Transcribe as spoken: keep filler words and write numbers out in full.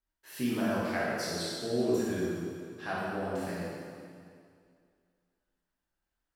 female characters, all of whom have one thing.